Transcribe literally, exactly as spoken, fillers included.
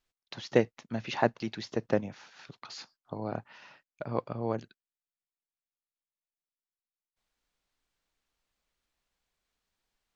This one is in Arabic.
تويستات، ما فيش حد ليه تويستات تانية في القصة. هو هو, هو ال...